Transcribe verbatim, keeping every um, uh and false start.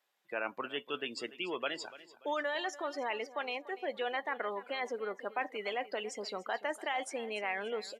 ¿Que harán proyectos de incentivos, Vanessa? Uno de los concejales ponentes fue Jonathan Rojo, quien aseguró que a partir de la actualización catastral se generaron los